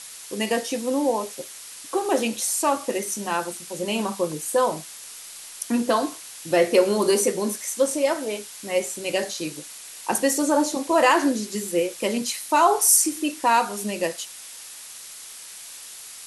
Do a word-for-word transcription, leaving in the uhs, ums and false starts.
o negativo no outro. Como a gente só telecinava sem fazer nenhuma correção, então vai ter um ou dois segundos que você ia ver, né, esse negativo. As pessoas, elas tinham coragem de dizer que a gente falsificava os negativos.